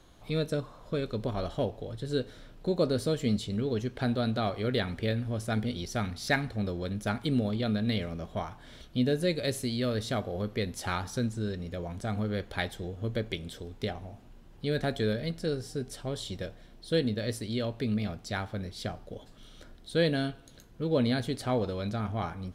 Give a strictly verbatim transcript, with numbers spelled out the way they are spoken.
因为这会有个不好的后果，就是 Google 的搜寻引擎如果去判断到有两篇或三篇以上相同的文章，一模一样的内容的话，你的这个 S E O 的效果会变差，甚至你的网站会被排除，会被摒除掉哦。因为他觉得，哎，这个是抄袭的，所以你的 S E O 并没有加分的效果。所以呢，如果你要去抄我的文章的话，你